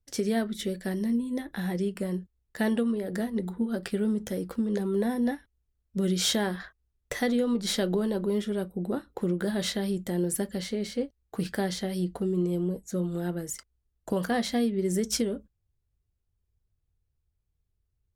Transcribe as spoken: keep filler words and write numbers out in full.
kiri aha bucweka naniina ahari igana kandi omuyaga niguhuha kilomita ikumi na munaana buri shaaha. Tihariyo mugisha gwona gw'enjura kugwa kuruga aha shaaha itaano z'akasheeshe kuhika aha shaaha ikumi n'emwe z'omumwabazi. Konka aha shaaha ibiri z'ekiro